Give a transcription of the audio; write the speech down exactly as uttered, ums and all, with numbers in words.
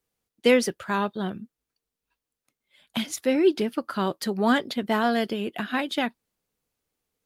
there's a problem. And it's very difficult to want to validate a hijacker.